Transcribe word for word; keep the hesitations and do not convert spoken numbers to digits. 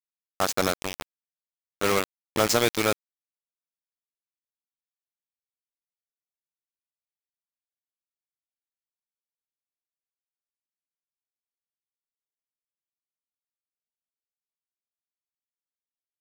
hasta las nueve. Pero bueno, lánzame tú una.